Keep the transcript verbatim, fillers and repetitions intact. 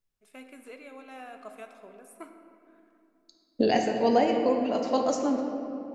فيها كيدز اريا ولا كافيهات خالص؟ للاسف والله خروج الاطفال اصلا